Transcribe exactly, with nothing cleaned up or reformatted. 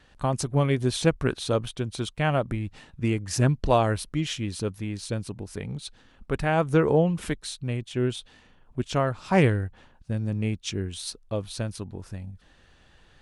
Consequently, the separate substances cannot be the exemplar species of these sensible things, but have their own fixed natures, which are higher than the natures of sensible things.